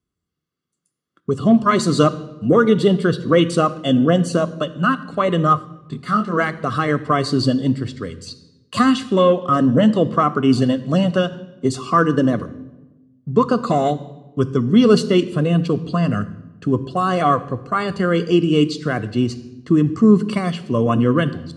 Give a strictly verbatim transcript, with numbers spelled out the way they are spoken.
With home prices up, mortgage interest rates up, and rents up, but not quite enough to counteract the higher prices and interest rates, cash flow on rental properties in Atlanta is harder than ever. Book a call with the Real Estate Financial Planner to apply our proprietary eighty-eight strategies to improve cash flow on your rentals.